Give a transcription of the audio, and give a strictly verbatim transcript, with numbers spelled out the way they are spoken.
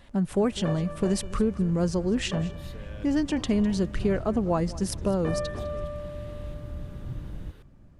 Unfortunately for this prudent resolution, his entertainers appeared otherwise disposed.